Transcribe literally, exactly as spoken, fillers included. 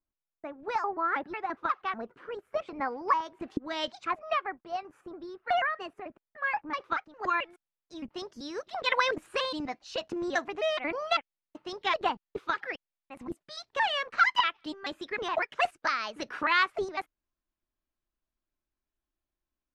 I will wipe her the fuck out with precision the legs of which has never been seen before on this earth. Mark my fucking words. You think you can get away with saying that shit to me over the internet? I think I get fuckery. As we speak, I am contacting my secret network of spies across the U S